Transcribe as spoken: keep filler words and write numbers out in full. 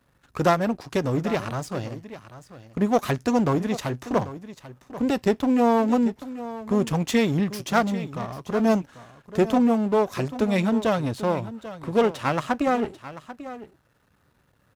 그 다음에는 국회 너희들이 알아서 해. 그리고 갈등은 너희들이 잘 풀어. 근데 대통령은 그 정치의 일 주체 아닙니까? 그러면 대통령도 갈등의 현장에서 그걸 잘 합의할